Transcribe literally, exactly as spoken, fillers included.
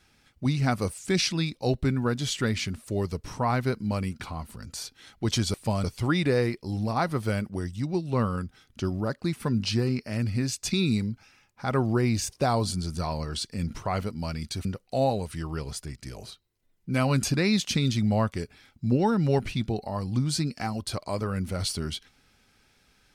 We have officially opened registration for the Private Money Conference, which is a fun three-day live event where you will learn directly from Jay and his team how to raise thousands of dollars in private money to fund all of your real estate deals. Now, in today's changing market, more and more people are losing out to other investors